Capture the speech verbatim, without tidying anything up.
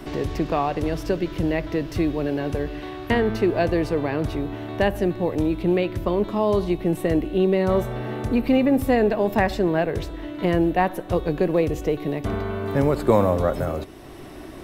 to God, and you'll still be connected to one another and to others around you. That's important. You can make phone calls, you can send emails, you can even send old-fashioned letters, and that's a good way to stay connected. And what's going on right now?